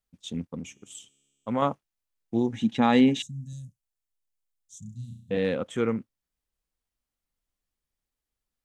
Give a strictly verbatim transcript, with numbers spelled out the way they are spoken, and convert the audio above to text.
için konuşuruz. Ama bu hikayeyi şimdi, şimdi e, atıyorum